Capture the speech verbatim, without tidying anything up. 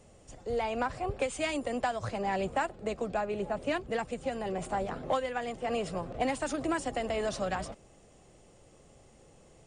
La imagen que se ha intentado generalizar de culpabilización de la afición del Mestalla o del valencianismo en estas últimas setenta y dos horas.